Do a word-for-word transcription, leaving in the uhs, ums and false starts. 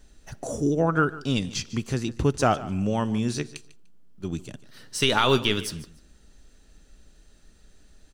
a quarter inch because he puts out more music. The Weeknd. See, I would give it some.